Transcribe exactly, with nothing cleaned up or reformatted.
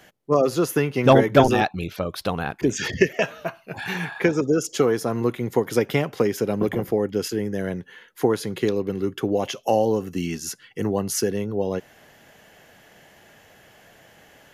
Well, I was just thinking, don't Greg, don't at of, me, folks. Don't at me because of this choice. I'm looking for because I can't place it. I'm looking forward to sitting there and forcing Caleb and Luke to watch all of these in one sitting while I